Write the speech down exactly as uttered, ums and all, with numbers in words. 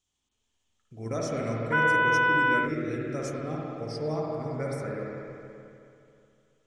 Gurasoen aukeratzeko eskubideari lehentasuna osoa eman behar zaio.